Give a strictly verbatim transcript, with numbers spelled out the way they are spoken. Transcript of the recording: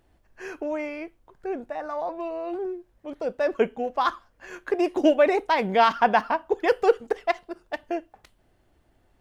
อุ้ยตื่นเต้นแล้วอ่ะมึงมึงตื่นเต้นเหมือนกูปะคือนี่กูไม่ได้แต่งงานนะกูยังตื่นเต้น